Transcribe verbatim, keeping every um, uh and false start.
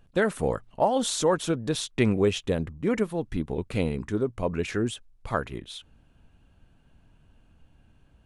Therefore, all sorts of distinguished and beautiful people came to the publishers' parties.